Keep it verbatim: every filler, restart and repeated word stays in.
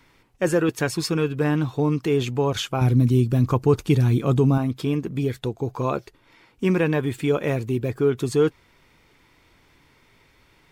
ezerötszázhuszonötben Hont és Bars vármegyékben kapott királyi adományként birtokokat. Imre nevű fia Erdélybe költözött,